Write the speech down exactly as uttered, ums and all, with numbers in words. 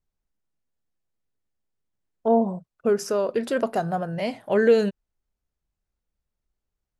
어, 벌써 일주일밖에 안 남았네. 얼른